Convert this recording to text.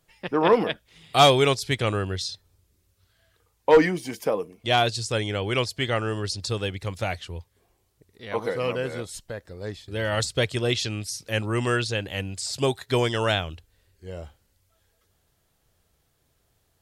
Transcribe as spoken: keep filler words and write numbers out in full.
The rumor. Oh, we don't speak on rumors. Oh, you was just telling me. Yeah, I was just letting you know. We don't speak on rumors until they become factual. Yeah, okay, so there's a speculation. There are speculations and rumors and, and smoke going around. Yeah.